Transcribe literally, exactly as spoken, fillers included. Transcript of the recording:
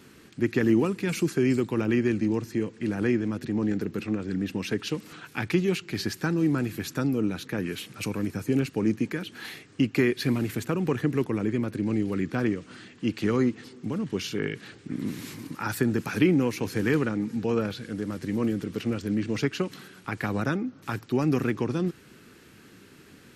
de que, al igual que ha sucedido con la ley del divorcio y la ley de matrimonio entre personas del mismo sexo, aquellos que se están hoy manifestando en las calles, las organizaciones políticas, y que se manifestaron, por ejemplo, con la ley de matrimonio igualitario y que hoy, bueno, pues eh, hacen de padrinos o celebran bodas de matrimonio entre personas del mismo sexo, acabarán actuando recordando